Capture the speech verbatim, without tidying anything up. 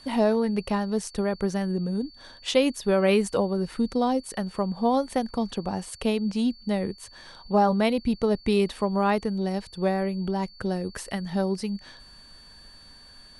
A hole in the canvas to represent the moon. Shades were raised over the footlights, and from horns and contrabass came deep notes, while many people appeared from right and left wearing black cloaks and holding